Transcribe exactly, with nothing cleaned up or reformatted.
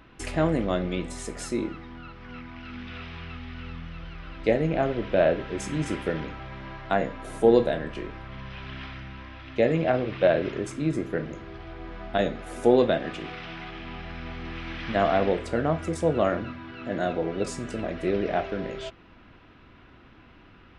counting on me to succeed. Getting out of bed is easy for me. I am full of energy. Getting out of bed is easy for me. I am full of energy. Now I will turn off this alarm and I will listen to my daily affirmation.